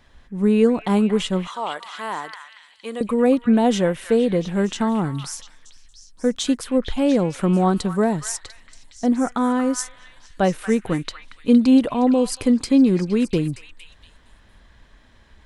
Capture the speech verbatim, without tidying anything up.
Real anguish of heart had, in a great measure, faded her charms. Her cheeks were pale from want of rest, and her eyes, by frequent, indeed almost continued weeping,